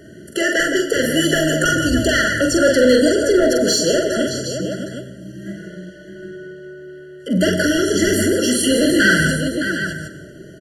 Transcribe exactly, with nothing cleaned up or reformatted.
Các bạn biết Trần Phi đang là con gì cả? Echabaton에 대한 찔러주시에? D'accord, j'avoue, je suis revenu.